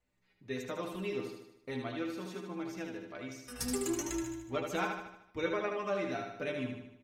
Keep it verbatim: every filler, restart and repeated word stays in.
De Estados Unidos, el mayor socio comercial del país. WhatsApp prueba la modalidad Premium.